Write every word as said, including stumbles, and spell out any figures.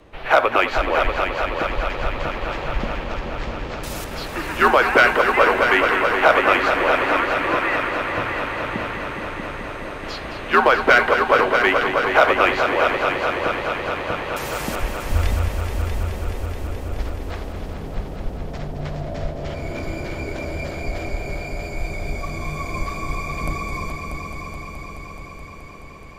Have a nice one. Have a nice one. You're my backup, my mate. Have a nice one. You're my backup, my mate. Have a nice one.